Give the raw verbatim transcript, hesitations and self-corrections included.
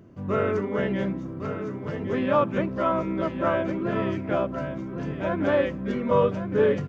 bird winging, bird winging. We all drink from the friendly cup and make the most big